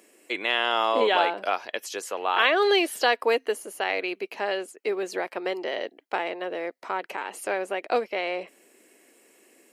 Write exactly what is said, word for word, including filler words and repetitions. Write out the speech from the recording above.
right now. Yeah. Like, uh, it's just a lot. I only stuck with the society because it was recommended by another podcast. So I was like, okay,